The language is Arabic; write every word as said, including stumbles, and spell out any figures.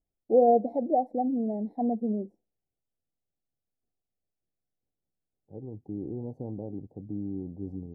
وبحب افلام محمد هنيدي. حلو. انت ايه مثلا بقى اللي بتحبيه ديزني؟